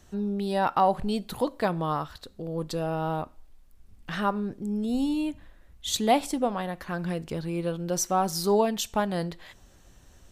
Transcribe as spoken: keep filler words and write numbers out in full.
mir auch nie Druck gemacht oder haben nie schlecht über meine Krankheit geredet und das war so entspannend.